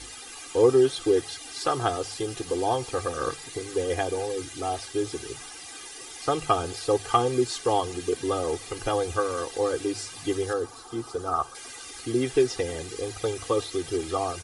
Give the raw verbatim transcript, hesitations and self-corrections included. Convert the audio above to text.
odors which somehow seemed to belong to her whom they had only last visited. Sometimes so kindly strong did it blow, compelling her, or at least giving her excuse enough, to leave his hand and cling closely to his arm.